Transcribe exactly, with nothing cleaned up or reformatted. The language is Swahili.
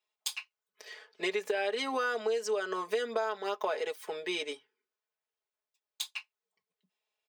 Nilizaliwa mwezi wa Novemba mwaka wa elfu mbili.